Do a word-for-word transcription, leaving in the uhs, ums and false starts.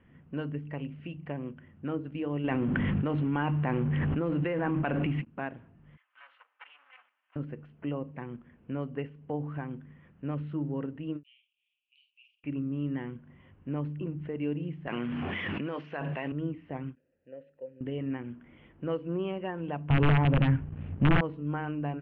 nos descalifican, nos violan, nos matan, nos vedan participar, nos oprimen, nos explotan, nos despojan, nos subordinan, discriminan, nos inferiorizan, nos satanizan, nos condenan, nos niegan la palabra, nos mandan